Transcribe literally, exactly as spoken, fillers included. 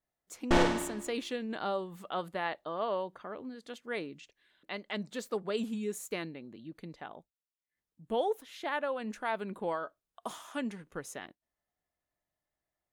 tingling sensation of of that, oh, Carlton has just raged. And and just the way he is standing, that you can tell. Both Shadow and Travancore, one hundred percent.